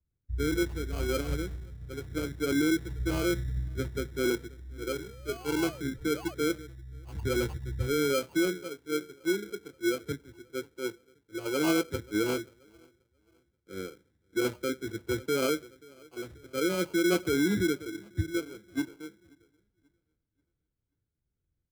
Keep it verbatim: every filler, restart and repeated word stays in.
hacia la Secretaría de Hacienda, que hace el presidente de la grada terciaria. Ya está el presidente a la Secretaría de Hacienda que dice